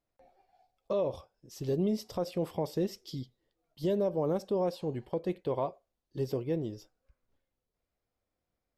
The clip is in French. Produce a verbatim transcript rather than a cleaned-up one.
Or, c'est l'administration française qui, bien avant l'instauration du protectorat, les organise.